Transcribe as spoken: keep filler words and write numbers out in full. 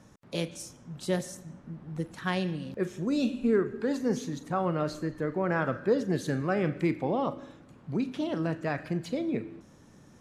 It's just the timing. If we hear businesses telling us that they're going out of business and laying people off, we can't let that continue.